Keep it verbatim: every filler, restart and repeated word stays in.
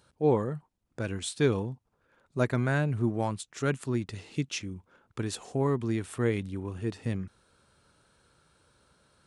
Or, better still, like a man who wants dreadfully to hit you but is horribly afraid you will hit him.